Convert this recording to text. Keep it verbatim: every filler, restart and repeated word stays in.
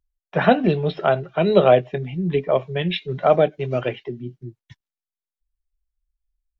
Der Handel muss einen Anreiz im Hinblick auf Menschen- und Arbeitnehmerrechte bieten.